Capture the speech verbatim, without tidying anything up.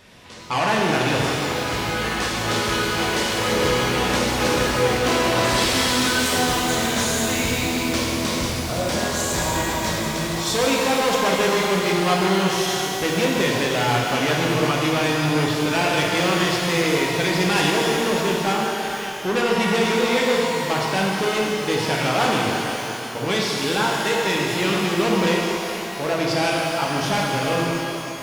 Ahora en La Rioja. Soy Carlos Cuartero y continuamos pendientes de la actualidad informativa en nuestra región este tres de mayo, que nos deja una noticia, yo diría que bastante desagradable, como es la detención de un hombre por avisar, abusar, perdón,